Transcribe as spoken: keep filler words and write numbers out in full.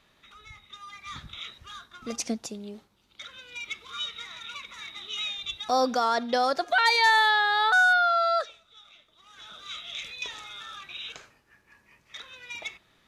Let's continue. Oh god, no, the fire!